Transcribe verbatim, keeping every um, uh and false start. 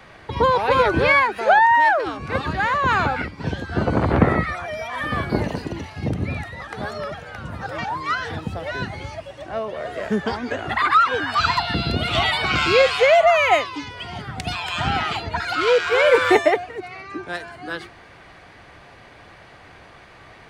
Pull, pull, oh, yes, woo! Good job! Oh, yeah, calm down. You did it! You did it! Right, that's